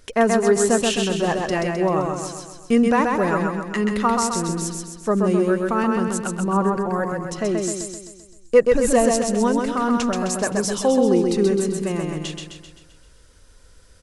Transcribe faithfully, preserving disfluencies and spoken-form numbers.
as the reception of that day was. In background and costumes, from the refinements of modern art and taste, it possessed one contrast that was wholly to its advantage.